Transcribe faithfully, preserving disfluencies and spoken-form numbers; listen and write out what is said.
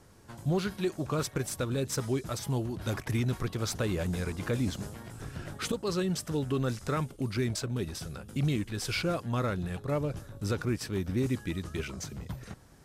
Может ли указ представлять собой основу доктрины противостояния радикализму? Что позаимствовал Дональд Трамп у Джеймса Мэдисона? Имеют ли США моральное право закрыть свои двери перед беженцами?